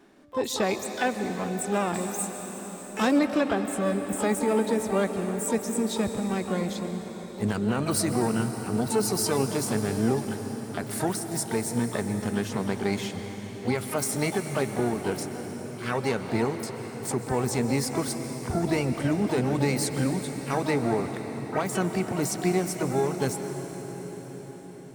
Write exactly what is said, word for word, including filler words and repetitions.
that shapes everyone's lives. I'm Nicola Benson, a sociologist working on citizenship and migration. And I'm Nando Sigona. I'm also a sociologist and I look at forced displacement and international migration. We are fascinated by borders, how they are built through policy and discourse, who they include and who they exclude, how they work, why some people experience the world as